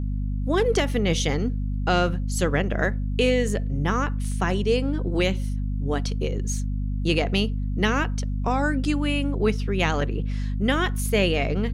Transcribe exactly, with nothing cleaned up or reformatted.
One definition of surrender is not fighting with what is. You get me? Not arguing with reality. Not saying,